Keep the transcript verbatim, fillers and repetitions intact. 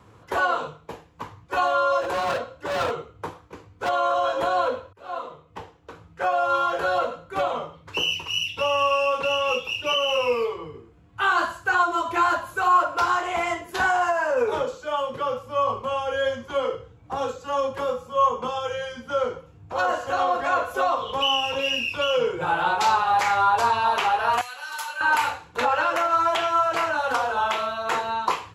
Go! Go, North, go! Go, North, go! Go, North, go! Go, North, go! 明日も勝つぞマリーンズ。明日も勝つぞマリーンズ。明日も勝つぞマリーンズ。明日も勝つぞマリーンズ。ラララララララララララララララララララ